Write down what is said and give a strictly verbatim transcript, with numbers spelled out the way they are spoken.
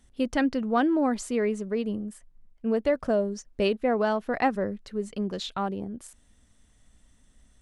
He attempted one more series of readings, and with their close, bade farewell forever to his English audience.